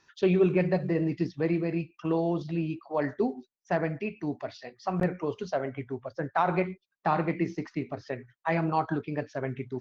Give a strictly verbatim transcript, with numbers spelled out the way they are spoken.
So you will get that then it is very, very closely equal to seventy-two percent, somewhere close to seventy-two percent. Target, target is sixty percent. I am not looking at seventy-two